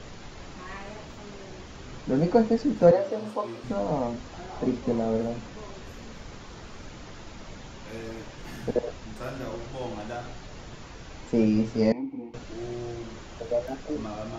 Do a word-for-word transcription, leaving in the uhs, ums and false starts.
Lo único es que su historia es un poquito triste, la verdad. Sí, siempre.